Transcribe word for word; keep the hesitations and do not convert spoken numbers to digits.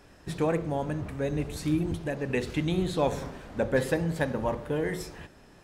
Historic moment when it seems that the destinies of the peasants and the workers